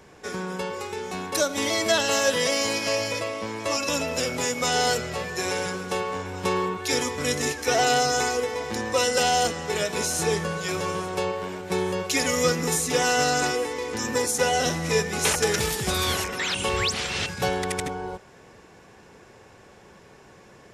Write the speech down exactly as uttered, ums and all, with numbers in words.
Camminare por donde me mandes, quiero predicar tu palabra, mi Señor. Quiero anunciar tu mensaje, mi Señor.